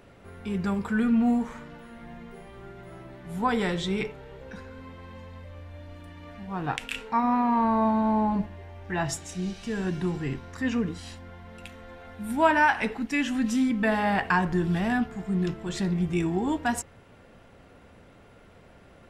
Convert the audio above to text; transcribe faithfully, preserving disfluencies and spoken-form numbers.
Et donc le mot voyager, voilà, en plastique doré, très joli. Voilà, écoutez, je vous dis ben, à demain pour une prochaine vidéo. Passez